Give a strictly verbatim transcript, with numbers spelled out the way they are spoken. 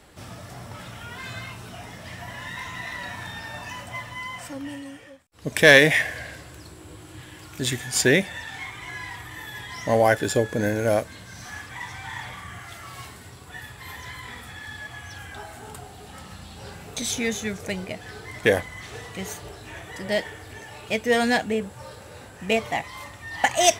Okay, as you can see, my wife is opening it up. Just use your finger. Yeah. Just so that it will not be bitter. Pait!